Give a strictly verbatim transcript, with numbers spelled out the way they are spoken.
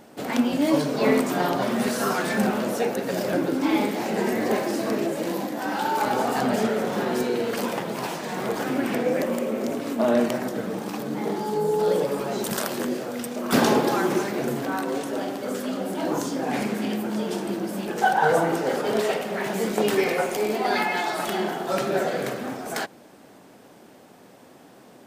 I needed Irritel. And